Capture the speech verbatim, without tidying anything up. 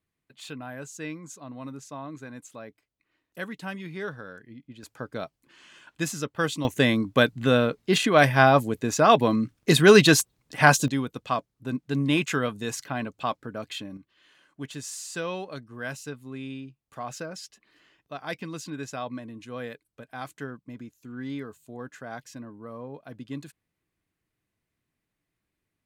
Shania sings on one of the songs, and it's like every time you hear her, you, you just perk up. This is a personal thing, but the issue I have with this album is really just has to do with the pop, the, the nature of this kind of pop production, which is so aggressively processed. I can listen to this album and enjoy it, but after maybe three or four tracks in a row, I begin to